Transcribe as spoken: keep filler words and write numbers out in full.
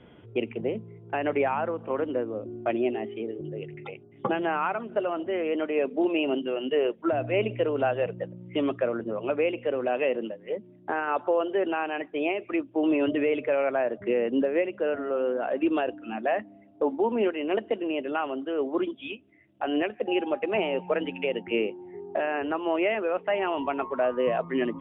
இருக்குது. அதனுடைய ஆர்வத்தோடு இந்த பணியை நான் செய்து கொண்டு இருக்கிறேன். நான் ஆரம்பத்தில் வந்து என்னுடைய பூமி வந்து வந்து ஃபுல்லாக வேலிக்கருவலாக இருந்தது. சீமக்கருவல் சொல்லுவாங்க, வேலிக்கருவலாக இருந்தது. அப்போ வந்து நான் நினச்சேன், ஏன் இப்படி பூமி வந்து வேலிக்கருவலாக இருக்குது? இந்த வேலிக்கருவல் அதிகமாக இருக்கிறதுனால பூமியுடைய நிலத்தடி நீரெல்லாம் வந்து உறிஞ்சி அந்த நிலத்தடி நீர் மட்டுமே குறைஞ்சிக்கிட்டே இருக்கு. நம்ம ஏன் விவசாயம் பண்ணக்கூடாது அப்படின்னு நினைச்சு